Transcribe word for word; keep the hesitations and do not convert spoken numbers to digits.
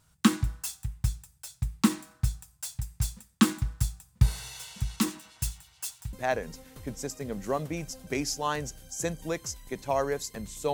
Patterns consisting of drum beats, bass lines, synth licks, guitar riffs, and so